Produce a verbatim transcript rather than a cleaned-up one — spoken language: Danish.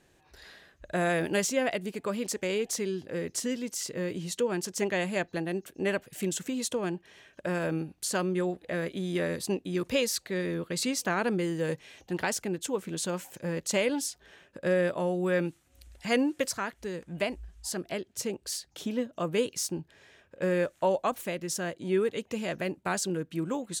Når jeg siger, at vi kan gå helt tilbage til øh, tidligt øh, i historien, så tænker jeg her blandt andet netop filosofihistorien, øh, som jo øh, i, øh, sådan, i europæisk øh, regi starter med øh, den græske naturfilosof øh, Thales, øh, og øh, han betragtede vand som altings kilde og væsen, øh, og opfattede sig i øvrigt ikke det her vand bare som noget biologisk,